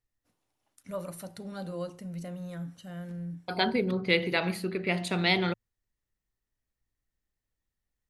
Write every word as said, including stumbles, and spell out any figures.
Lo avrò fatto una o due volte in vita mia, cioè, mm, Ma tanto è inutile tirarmi su che piaccia a me, non lo